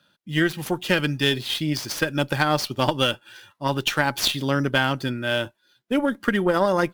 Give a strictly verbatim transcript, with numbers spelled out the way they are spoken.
years before Kevin did, she's setting up the house with all the all the traps she learned about, and uh, they work pretty well. I like